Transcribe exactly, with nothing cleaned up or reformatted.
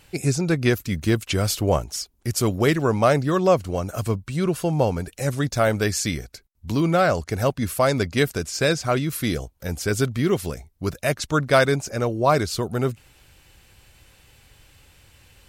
isn't a gift you give just once. It's a way to remind your loved one of a beautiful moment every time they see it. Blue Nile can help you find the gift that says how you feel and says it beautifully, with expert guidance and a wide assortment of